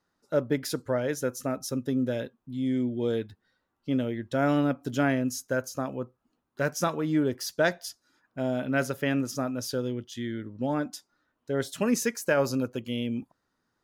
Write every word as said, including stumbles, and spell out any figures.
a big surprise. That's not something that you would, you know, you're dialing up the Giants. That's not what, that's not what you would expect. Uh, and as a fan, that's not necessarily what you'd want. There was twenty-six thousand at the game.